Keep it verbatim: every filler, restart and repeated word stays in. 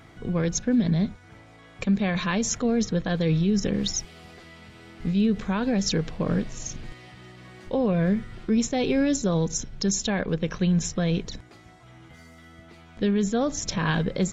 words per minute, compare high scores with other users, view progress reports, or reset your results to start with a clean slate. The Results tab is